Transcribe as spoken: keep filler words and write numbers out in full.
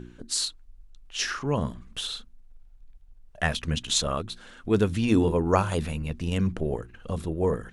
trumps?" asked Mister Suggs, with a view of arriving at the import of the word.